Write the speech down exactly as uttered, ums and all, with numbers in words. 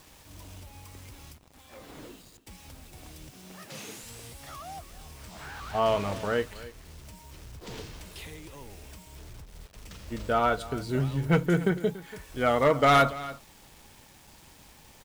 Oh, no break. You dodge Kazuya. Yo, don't dodge.